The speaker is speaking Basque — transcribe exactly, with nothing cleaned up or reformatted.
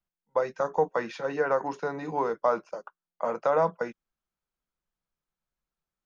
baitako paisaia erakusten digu epaltzak, hartara paisaia.